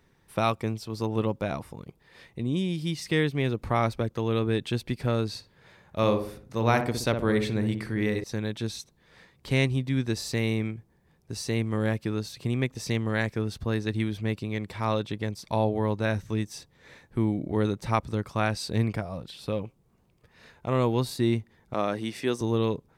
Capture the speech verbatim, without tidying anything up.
Falcons was a little baffling. And he, he scares me as a prospect a little bit just because of the lack of separation that he creates. And it just, can he do the same, the same miraculous, can he make the same miraculous plays that he was making in college against all-world athletes who were the top of their class in college? So, I don't know. We'll see. Uh, he feels a little